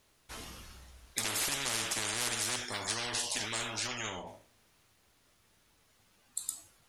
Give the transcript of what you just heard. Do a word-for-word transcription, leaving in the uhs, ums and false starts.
Le film a été réalisé par George Tillman junior